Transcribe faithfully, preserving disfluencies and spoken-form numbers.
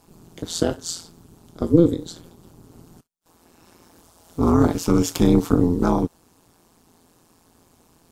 cassettes of movies. Alright, so this came from Mel